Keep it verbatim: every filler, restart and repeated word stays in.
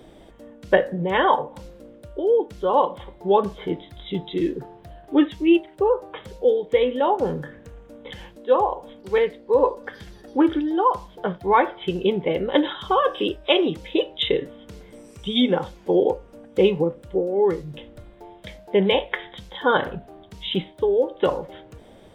But now, all Dove wanted to do was read books all day long. Dove read books with lots of writing in them and hardly any pictures. Dinah thought they were boring. The next time she saw Dove,